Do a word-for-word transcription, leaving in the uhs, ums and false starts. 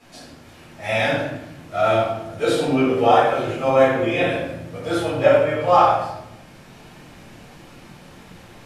And uh, this one wouldn't apply because there's no equity in it. But this one definitely applies.